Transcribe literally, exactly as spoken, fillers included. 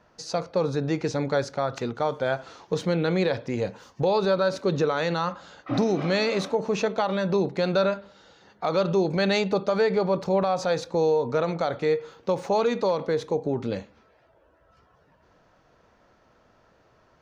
सख्त और ज़िद्दी किस्म का इसका छिलका होता है, उसमें नमी रहती है। बहुत ज़्यादा इसको जलाएं ना, धूप में इसको खुश्क कर लें। धूप के अंदर, अगर धूप में नहीं तो तवे के ऊपर थोड़ा सा इसको गर्म करके तो फौरी तौर पे इसको कूट लें।